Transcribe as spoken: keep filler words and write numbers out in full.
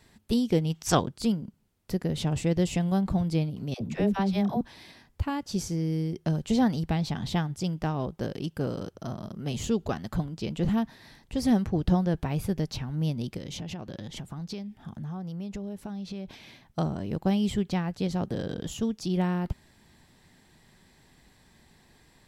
第一个，你走进这个小学的玄关空间里面，你就会发现、嗯、哦，它其实呃，就像你一般想象进到的一个呃美术馆的空间，就它就是很普通的白色的墙面的一个小小的小房间，好，然后里面就会放一些呃有关艺术家介绍的书籍啦。